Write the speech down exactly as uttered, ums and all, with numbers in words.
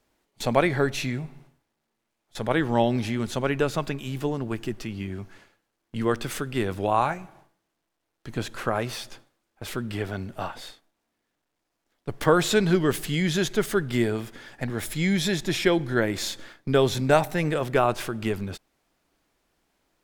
somebody hurts you, somebody wrongs you, and somebody does something evil and wicked to you, you are to forgive. Why? Because Christ has forgiven us. The person who refuses to forgive and refuses to show grace knows nothing of God's forgiveness.